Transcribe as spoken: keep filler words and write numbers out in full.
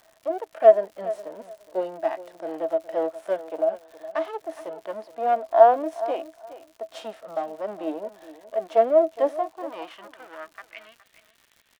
In the present instance, going back to the liver pill circular, I had the symptoms beyond all mistake, the chief among them being a general disinclination to work up any